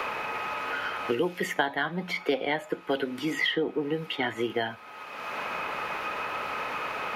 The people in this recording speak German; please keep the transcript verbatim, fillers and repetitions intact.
Lopes war damit der erste portugiesische Olympiasieger.